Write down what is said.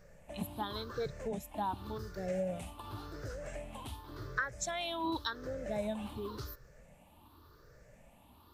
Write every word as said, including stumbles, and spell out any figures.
his talented co-star Mongayera. Achayewu and Mongayera date.